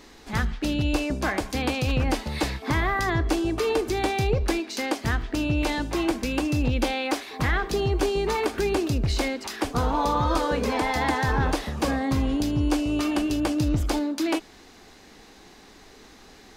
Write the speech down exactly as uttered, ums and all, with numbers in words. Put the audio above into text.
Happy birthday, happy B-Day, Preekshit, happy, happy B-Day, happy B-Day, Preekshit, oh yeah, feliz cumple.